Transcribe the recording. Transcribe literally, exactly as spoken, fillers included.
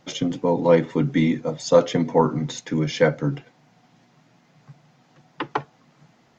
questions about life would be of such importance to a shepherd.